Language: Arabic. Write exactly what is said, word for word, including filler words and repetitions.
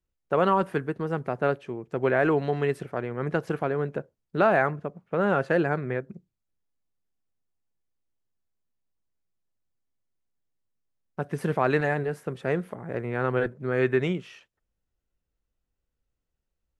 طب انا اقعد في البيت مثلا بتاع ثلاث شهور، طب والعيال وامهم مين يصرف عليهم؟ يعني انت هتصرف عليهم انت؟ لا يا عم طبعا، فانا شايل هم يا ابني. هتصرف علينا يعني يا اسطى؟ مش هينفع يعني، انا ما ما يدنيش.